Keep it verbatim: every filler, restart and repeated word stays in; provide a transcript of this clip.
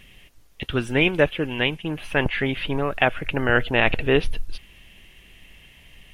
It was named after the nineteenth century female African-American activist,